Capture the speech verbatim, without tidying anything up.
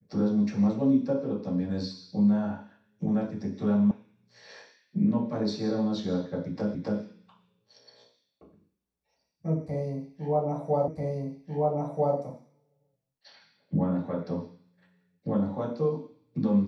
es mucho más bonita, pero también es una, una arquitectura, no pareciera una ciudad capital. Ok, Guanajuato. Guanajuato. Guanajuato, donde